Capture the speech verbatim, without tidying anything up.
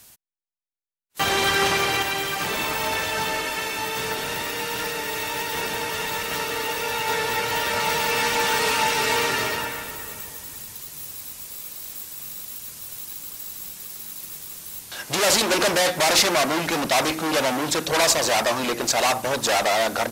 Welcome back. बारिशें मामूल के मुताबिक हुई या मामूल से थोड़ा सा ज्यादा हुई, लेकिन सैलाब बहुत ज्यादा आया। घर